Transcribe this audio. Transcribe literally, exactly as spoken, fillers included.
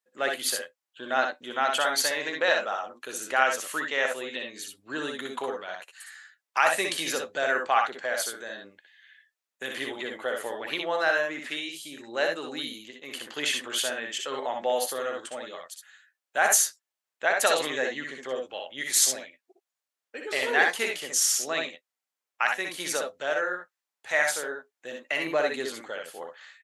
like you said, you're not you're not trying to say anything bad about him because the guy's a freak athlete and he's a really good quarterback. I think he's a better pocket passer than than people give him credit for. When he won that M V P, he led the league in completion percentage on balls thrown over twenty yards. That's that tells me that you can throw the ball, you can sling it, and that kid can sling it. I think he's a better passer than anybody gives him credit for.